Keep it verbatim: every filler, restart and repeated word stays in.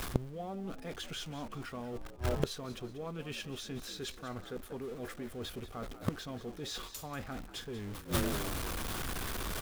one extra smart control assigned to one additional synthesis parameter for the Ultrabeat voice filter pad. For example, this hi-hat two.